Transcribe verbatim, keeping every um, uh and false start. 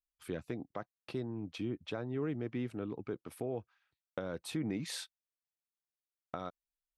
I think back in Ju- January, maybe even a little bit before, uh, to Nice. Uh,